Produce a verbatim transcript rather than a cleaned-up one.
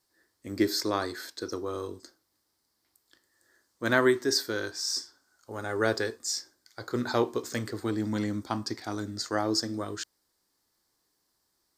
and gives life to the world. When I read this verse, or when I read it, I couldn't help but think of William William Pantycelyn's rousing Welsh